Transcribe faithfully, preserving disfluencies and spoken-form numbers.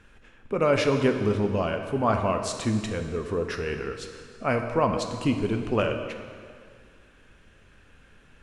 But I shall get little by it, for my heart's too tender for a trader's. I have promised to keep it in pledge.